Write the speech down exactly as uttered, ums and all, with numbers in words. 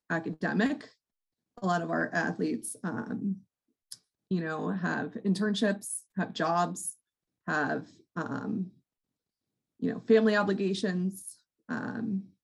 academic. A lot of our athletes, um, you know, have internships, have jobs, have, um, you know, family obligations, um,